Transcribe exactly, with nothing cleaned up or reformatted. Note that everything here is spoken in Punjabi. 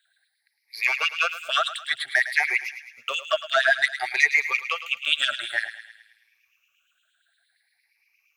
ਜ਼ਿਆਦਾਤਰ ਫਾਸਟ ਪਿਚ ਮੈਚਾਂ ਵਿੱਚ ਦੋ ਅੰਪਾਇਰਾਂ ਦੇ ਅਮਲੇ ਦੀ ਵਰਤੋਂ ਕੀਤੀ ਜਾਂਦੀ ਹੈ।